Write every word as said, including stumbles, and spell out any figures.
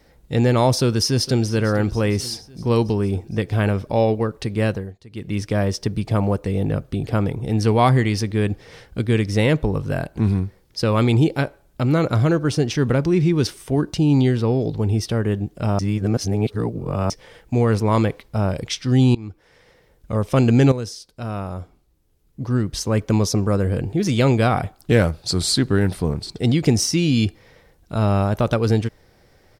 And then also the systems that are in place globally that kind of all work together to get these guys to become what they end up becoming. And Zawahiri is a good a good example of that. Mm-hmm. So, I mean, he I, I'm not one hundred percent sure, but I believe he was fourteen years old when he started uh, the, the uh, more Islamic uh, extreme or fundamentalist uh, groups like the Muslim Brotherhood. He was a young guy. Yeah, so super influenced. And you can see, uh, I thought that was interesting.